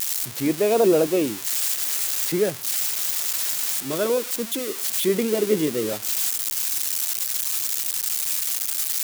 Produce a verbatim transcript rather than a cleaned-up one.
जीतने का तो लड़का ही, ठीक है, मगर वो कुछ चीटिंग करके जीतेगा।